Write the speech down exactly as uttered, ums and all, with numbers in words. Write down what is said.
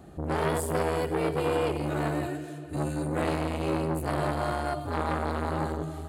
Blessed Redeemer, who reigns upon